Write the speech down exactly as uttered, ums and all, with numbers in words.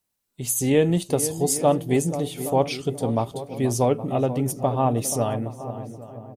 Ich sehe nicht, dass Russland wesentliche Fortschritte macht, wir sollten allerdings beharrlich sein.